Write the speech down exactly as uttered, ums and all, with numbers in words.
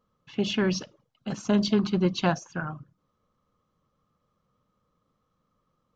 Fisher's ascension to the chess throne.